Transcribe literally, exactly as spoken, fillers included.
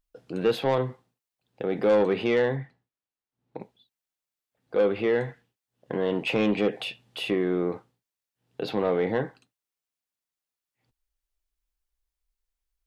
this one, then we go over here, oops, go over here, and then change it to this one over here.